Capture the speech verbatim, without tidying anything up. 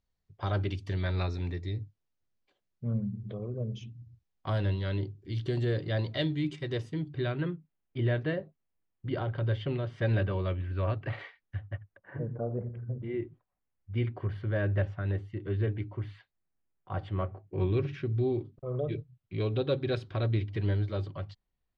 Para biriktirmen lazım dedi. Hmm, doğru demiş. Aynen yani ilk önce yani en büyük hedefim planım ileride bir arkadaşımla senle de olabilir Zuhat. E, tabii. Bir dil kursu veya dershanesi özel bir kurs açmak olur. Şu bu y- Olur. yolda da biraz para biriktirmemiz lazım.